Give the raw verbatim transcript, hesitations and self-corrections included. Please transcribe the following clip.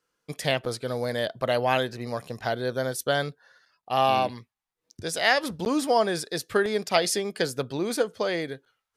Tampa's going to win it, but I wanted it to be more competitive than it's been. Um, mm. This Avs Blues one is is pretty enticing because the Blues have played